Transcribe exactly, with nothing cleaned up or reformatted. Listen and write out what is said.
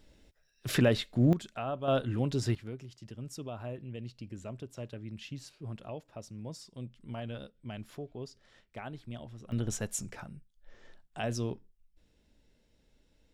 vielleicht gut, aber lohnt es sich wirklich, die drin zu behalten, wenn ich die gesamte Zeit da wie ein Schießhund aufpassen muss und meine, meinen Fokus gar nicht mehr auf was anderes setzen kann? Also